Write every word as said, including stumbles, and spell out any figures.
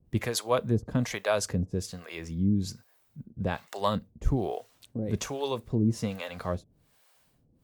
Because what this country does consistently is use that blunt tool, right. the tool of policing and incarceration,